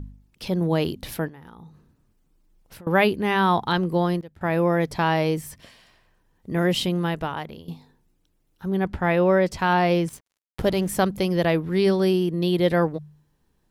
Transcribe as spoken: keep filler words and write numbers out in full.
can wait for now. For right now, I'm going to prioritize nourishing my body. I'm going to prioritize putting something that I really needed or